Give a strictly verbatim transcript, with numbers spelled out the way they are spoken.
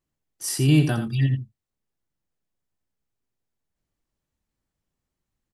Sí, también.